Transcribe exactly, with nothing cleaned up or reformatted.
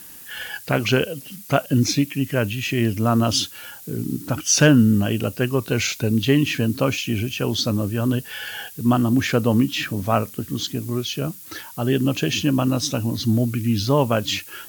Także ta encyklika dzisiaj jest dla nas tak cenna i dlatego też ten Dzień Świętości Życia ustanowiony ma nam uświadomić wartość ludzkiego życia, ale jednocześnie ma nas tak zmobilizować